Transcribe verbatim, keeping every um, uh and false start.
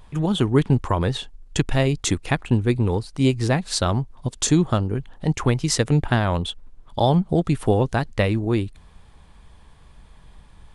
It was a written promise to pay to Captain Vignoles the exact sum of two hundred and twenty-seven pounds on or before that day week.